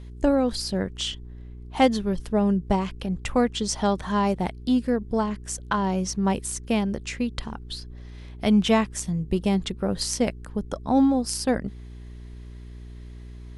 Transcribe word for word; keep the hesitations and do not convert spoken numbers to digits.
thorough search. Heads were thrown back and torches held high that eager Black's eyes might scan the treetops, and Jackson began to grow sick with the almost certain